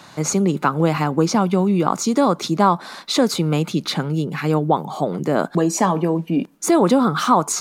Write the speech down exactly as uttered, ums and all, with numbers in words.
心理防卫还有微笑忧郁哦，其实都有提到社群媒体成瘾还有网红的微笑忧郁，所以我就很好奇